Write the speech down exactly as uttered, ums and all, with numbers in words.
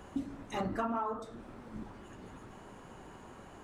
and come out